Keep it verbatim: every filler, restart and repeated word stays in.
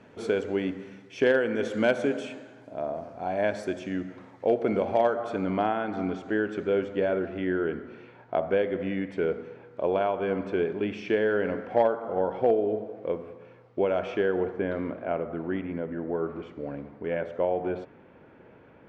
As we share in this message, uh, I ask that you open the hearts and the minds and the spirits of those gathered here, and I beg of you to allow them to at least share in a part or whole of what I share with them out of the reading of your word this morning. We ask all this